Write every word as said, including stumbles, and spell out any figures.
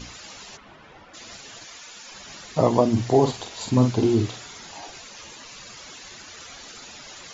Аванпост смотреть.